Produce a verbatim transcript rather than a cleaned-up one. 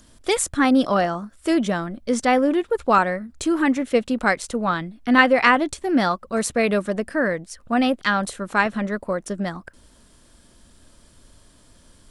This piney oil, thujone, is diluted with water, two hundred fifty parts to one, and either added to the milk or sprayed over the curds, one eighth ounce for five hundred quarts of milk.